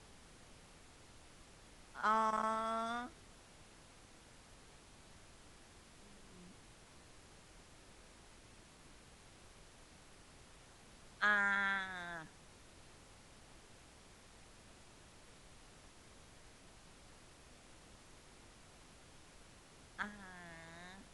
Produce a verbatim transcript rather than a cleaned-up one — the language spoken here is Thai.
อ๋ออ่าอ่า